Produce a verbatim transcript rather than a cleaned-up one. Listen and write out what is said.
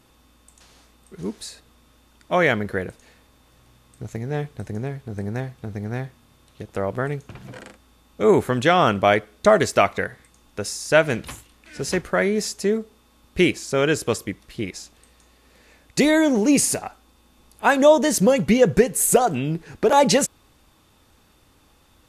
Oops. Oh yeah, I'm in creative. Nothing in there, nothing in there, nothing in there, nothing in there. Yet they're all burning. Ooh, from John by TARDIS Doctor. The seventh. Does it say praise too? Peace. So it is supposed to be peace. Dear Lisa, I know this might be a bit sudden, but I just...